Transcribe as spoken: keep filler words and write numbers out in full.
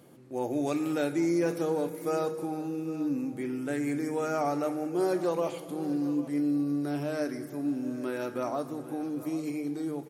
وهو الذي يتوفاكم بالليل ويعلم ما جرحتم بالنهار ثم يبعثكم فيه ليقيم